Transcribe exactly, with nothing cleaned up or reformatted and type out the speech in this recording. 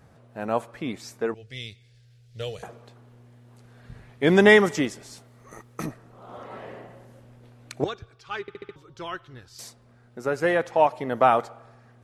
and of peace there will be no end. In the name of Jesus. What type of darkness is Isaiah talking about